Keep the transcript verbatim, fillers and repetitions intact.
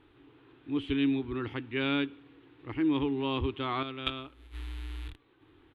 مسلم بن الحجاج رحمه الله تعالى